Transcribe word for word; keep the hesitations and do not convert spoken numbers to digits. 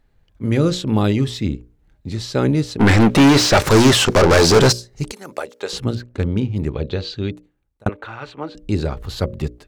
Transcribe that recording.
مےٚ ٲس مایوسی زِ سٲنِس محنتی صفٲیی سپروائزرس ہیٚکہِ نہٕ بجٹس منٛز کمی ہٕنٛدِ وجہ سۭتۍ تنخواہس منٛز اضافہٕ سپدِتھ۔